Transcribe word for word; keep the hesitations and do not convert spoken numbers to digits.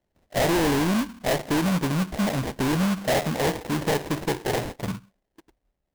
Areolen, auf denen Blüten und Späne, haben oft zusätzliche Borsten.